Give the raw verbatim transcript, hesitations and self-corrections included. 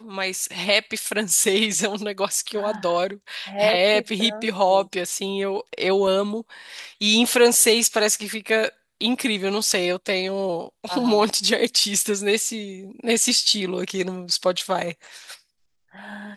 mas rap francês é um negócio que eu Ah, adoro. rap Rap, hip francês. hop, assim, eu, eu amo. E em francês parece que fica incrível, não sei, eu tenho um Aham. monte de artistas nesse, nesse estilo aqui no Spotify.